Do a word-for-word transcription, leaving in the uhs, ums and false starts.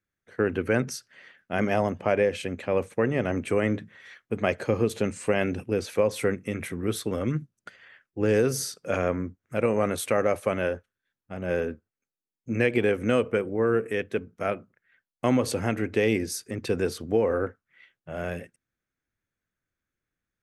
current events. I'm Alan Potash in California, and I'm joined with my co-host and friend Liz Felstern in Jerusalem. Liz, um, I don't want to start off on a on a negative note, but we're at about almost one hundred days into this war. Uh,